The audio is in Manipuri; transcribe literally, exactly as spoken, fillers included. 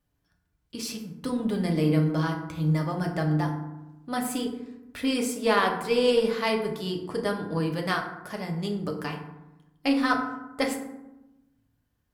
ꯏꯁꯤꯡ ꯇꯨꯡꯗꯨꯅ ꯂꯩꯔꯝꯕ ꯊꯦꯡꯅꯕ ꯃꯇꯝꯗ ꯃꯁꯤ ꯐ꯭ꯔꯤꯖ ꯌꯥꯗ꯭ꯔꯦ ꯍꯥꯏꯕꯒꯤ ꯈꯨꯗꯝ ꯑꯣꯏꯕꯅ ꯈꯔ ꯅꯤꯡꯕ ꯀꯥꯏ꯫ ꯑꯩꯍꯥꯛ ꯇꯁ